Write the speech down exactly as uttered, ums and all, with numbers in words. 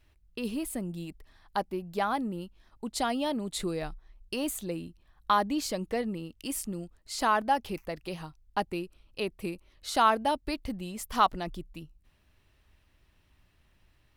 ਇਹ ਸੰਗੀਤ ਅਤੇ ਗਿਆਨ ਨੇ ਉਚਾਈਆਂ ਨੂੰ ਛੂਹਿਆ, ਇਸ ਲਈ ਆਦਿ ਸ਼ੰਕਰ ਨੇ ਇਸ ਨੂੰ ਸ਼ਾਰਦਾ ਖੇਤਰ ਕਿਹਾ ਅਤੇ ਇੱਥੇ ਸ਼ਾਰਦਾ ਪੀਠ ਦੀ ਸਥਾਪਨਾ ਕੀਤੀ।